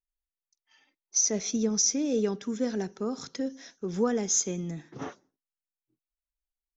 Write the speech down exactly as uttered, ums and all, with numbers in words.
Sa fiancée ayant ouvert la porte, voit la scène.